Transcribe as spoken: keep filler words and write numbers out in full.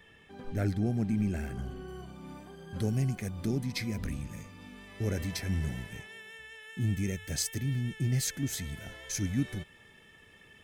Dal Duomo di Milano, domenica dodici aprile, ora diciannove, in diretta streaming in esclusiva su YouTube.